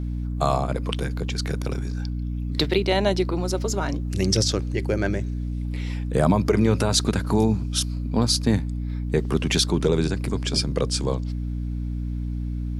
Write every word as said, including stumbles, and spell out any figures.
a reportérka České televize. Dobrý den a děkuji mu za pozvání. Není za co, děkujeme my. Já mám první otázku takovou vlastně, jak pro tu Českou televizi taky občas jsem pracoval.